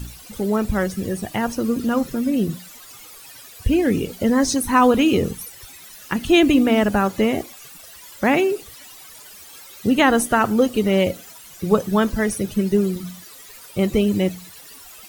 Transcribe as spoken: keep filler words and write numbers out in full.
for one person is an absolute no for me. Period. And that's just how it is. I can't be mad about that, right? We got to stop looking at what one person can do and thinking that